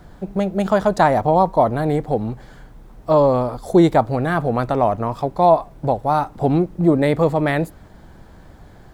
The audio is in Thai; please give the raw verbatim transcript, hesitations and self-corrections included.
ไม่ไม่ค่อยเข้าใจอ่ะเพราะว่าก่อนหน้านี้ผมเอ่อคุยกับหัวหน้าผมมาตลอดเนาะเขาก็บอกว่าผมอยู่ใน performance